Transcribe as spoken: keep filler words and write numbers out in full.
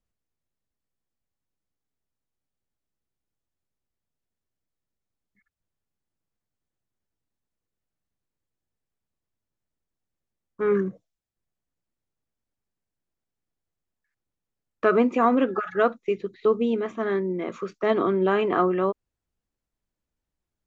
مم. طب انتي عمرك جربتي تطلبي مثلا فستان اونلاين او لو؟